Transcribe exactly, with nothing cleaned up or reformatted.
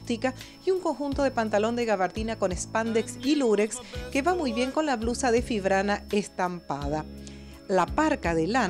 y un conjunto de pantalón de gabardina con spandex y lurex que va muy bien con la blusa de fibrana estampada. La parca de lana